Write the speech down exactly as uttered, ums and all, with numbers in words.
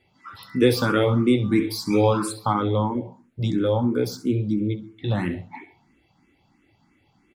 The surrounding brick walls are long, the longest in the Midlands.